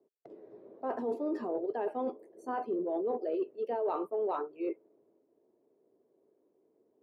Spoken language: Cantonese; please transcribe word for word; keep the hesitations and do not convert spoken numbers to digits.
八號風球好大風，沙田黃屋里依家橫風橫雨